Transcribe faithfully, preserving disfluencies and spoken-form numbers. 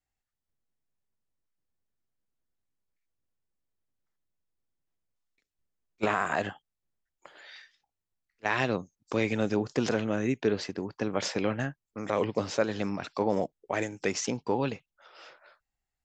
Claro, claro. Puede que no te guste el Real Madrid, pero si te gusta el Barcelona, Raúl González le marcó como cuarenta y cinco goles.